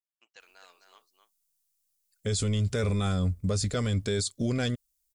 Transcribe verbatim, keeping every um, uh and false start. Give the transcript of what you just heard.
internados, ¿no? Es un internado. Básicamente es un año